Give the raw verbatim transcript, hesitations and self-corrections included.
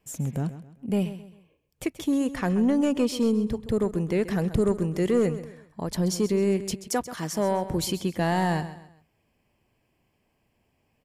있습니다. 네. 특히 강릉에 계신 톡토로분들, 강토로분들은 어, 전시를 직접 가서 보시기가